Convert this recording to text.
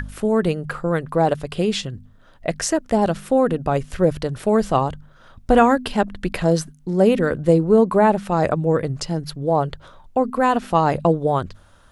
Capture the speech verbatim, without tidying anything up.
affording current gratification, except that afforded by thrift and forethought, but are kept because later they will gratify a more intense want or gratify a want.